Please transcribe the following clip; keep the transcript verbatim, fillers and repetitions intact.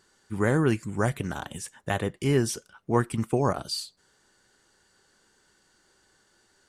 we rarely recognize that it is working for us.